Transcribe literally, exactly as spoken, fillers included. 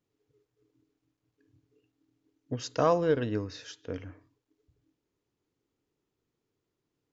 усталый родился что ли